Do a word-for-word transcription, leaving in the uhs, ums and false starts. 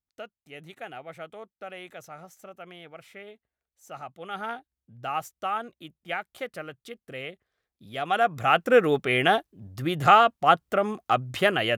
सप्तत्यधिकनवशतोत्तरैकसहस्रतमे वर्षे सः पुनः दास्तान् इत्याख्यचलच्चित्रे यमलभ्रातृरूपेण द्विधा पात्रम् अभ्यनयत्।